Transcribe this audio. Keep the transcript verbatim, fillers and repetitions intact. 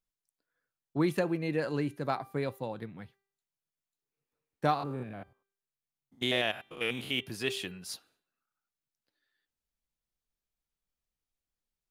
We said we needed at least about three or four, didn't we? That, yeah. Yeah, in key positions.